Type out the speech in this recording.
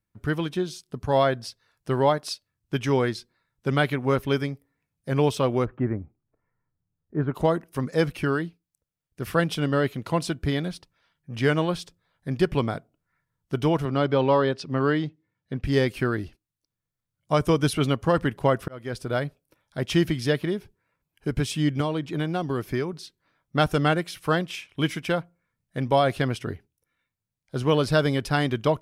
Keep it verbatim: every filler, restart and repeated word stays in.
The privileges, the prides, the rights, the joys that make it worth living and also worth giving. Is a quote from Eve Curie, the French and American concert pianist, journalist and diplomat, the daughter of Nobel laureates Marie and Pierre Curie. I thought this was an appropriate quote for our guest today, a chief executive who pursued knowledge in a number of fields, mathematics, French, literature and biochemistry, as well as having attained a doctorate